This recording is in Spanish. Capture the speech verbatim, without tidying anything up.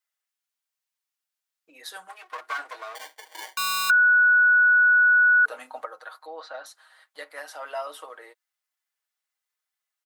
Y eso es muy importante, la verdad. También comprar otras cosas, ya que has hablado sobre